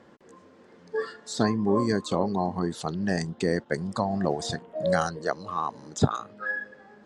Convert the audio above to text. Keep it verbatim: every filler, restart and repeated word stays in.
細妹約左我去粉嶺嘅丙江路食晏飲下午茶